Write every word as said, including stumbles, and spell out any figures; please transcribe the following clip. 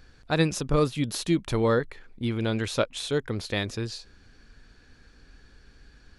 I didn't suppose you'd stoop to work, even under such circumstances.